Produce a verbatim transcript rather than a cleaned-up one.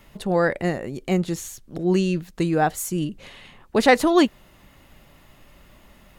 tour and, and just leave the U F C, which I totally